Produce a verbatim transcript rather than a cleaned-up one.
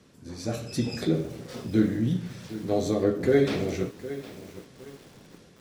des articles de lui dans un recueil dont je